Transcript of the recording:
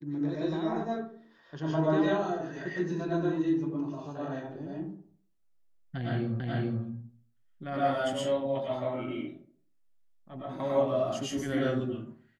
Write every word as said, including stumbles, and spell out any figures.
المجال اللي عندك، عشان بعد كده حتة الندم دي بتبقى متأخرة يعني، فاهم؟ ايوه ايوه. لا لا ان شاء الله هحاول، ابقى احاول اشوف كده